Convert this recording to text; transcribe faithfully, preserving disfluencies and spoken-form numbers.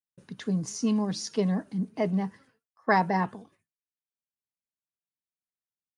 between Seymour Skinner and Edna Krabappel.